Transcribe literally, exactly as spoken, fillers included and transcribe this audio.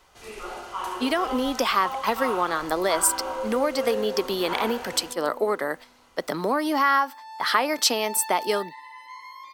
You don't need to have everyone on the list, nor do they need to be in any particular order, but the more you have, the higher chance that you'll